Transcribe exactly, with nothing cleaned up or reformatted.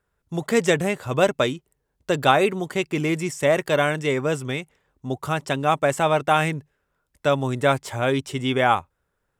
मूंखे जॾहिं ख़बर पई त गाइड मूंखे क़िले जी सैर कराइण जे एवज़ में मूंखां चङा पैसा वरिता आहिनि, त मुंहिंजा छह ई छिॼी विया।